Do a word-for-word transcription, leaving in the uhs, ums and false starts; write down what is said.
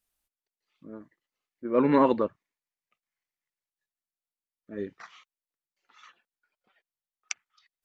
آه. بيبقى لونه اخضر. ايوه.